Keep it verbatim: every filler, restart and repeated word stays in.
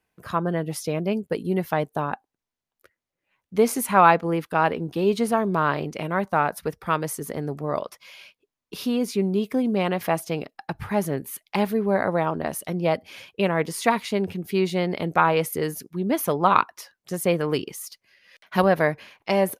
common understanding, but unified thought. This is how I believe God engages our mind and our thoughts with promises in the world. He is uniquely manifesting a presence everywhere around us, and yet in our distraction, confusion, and biases, we miss a lot, to say the least. However, as